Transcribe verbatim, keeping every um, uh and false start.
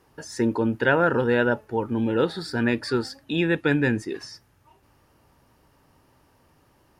Se encontraba rodeada por numerosos anexos y dependencias.